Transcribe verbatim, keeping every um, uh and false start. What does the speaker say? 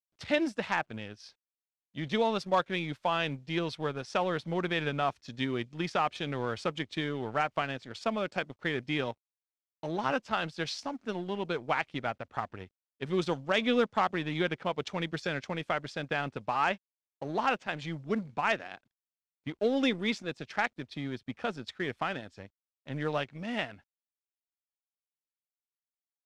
tends to happen is you do all this marketing, you find deals where the seller is motivated enough to do a lease option or a subject to or wrap financing or some other type of creative deal. A lot of times there's something a little bit wacky about that property. If it was a regular property that you had to come up with twenty percent or twenty-five percent down to buy, a lot of times you wouldn't buy that. The only reason it's attractive to you is because it's creative financing. And you're like, man,